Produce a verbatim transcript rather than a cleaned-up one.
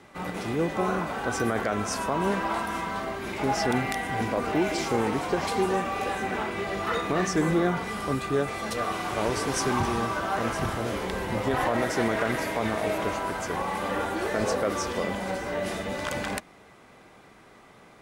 Hier oben, da sind wir ganz vorne. Hier sind ein paar Pools, schöne Lichterspiele. Wir sind hier und hier draußen sind wir ganz vorne. Und hier vorne sind wir ganz vorne auf der Spitze. Ganz, ganz toll.